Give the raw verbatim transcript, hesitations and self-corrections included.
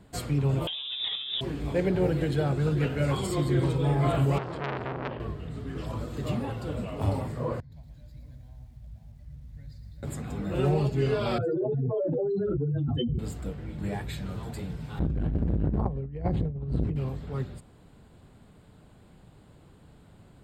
Speed on it. They've been doing a good job. It'll get better as the season goes along. Did you have to? Oh. That's something that I always do. What was the reaction of the team? Oh, the reaction was, you know, like.